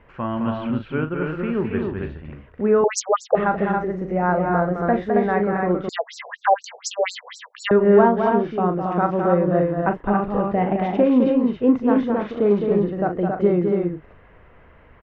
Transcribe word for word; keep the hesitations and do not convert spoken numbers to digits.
farmers from further afield visiting. We always have visitors to the Isle of Man, especially in agriculture. So Welsh farmers travelled over as part of their exchange, international exchange visits that they do.